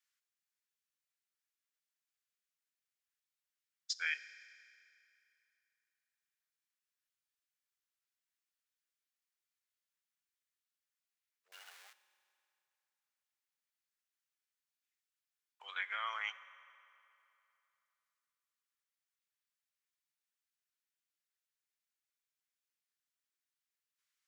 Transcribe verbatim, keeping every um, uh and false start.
Sei. Uhum. Pô, legal, hein.